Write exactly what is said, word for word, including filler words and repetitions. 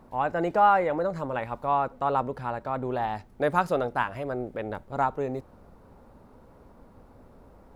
อ๋อตอนนี้ก็ยังไม่ต้องทำอะไรครับก็ต้อนรับลูกค้าแล้วก็ดูแลในภาคส่วนต่างๆให้มันเป็นแบบราบรื่นนิด